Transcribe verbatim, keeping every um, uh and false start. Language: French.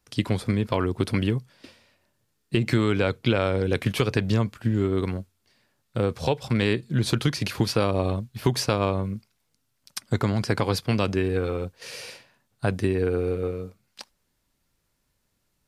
qui est consommé par le coton bio, et que la, la, la culture était bien plus euh, comment, euh, propre, mais le seul truc, c'est qu'il faut que ça, il faut que ça, euh, comment, que ça corresponde à des, euh, à des, euh,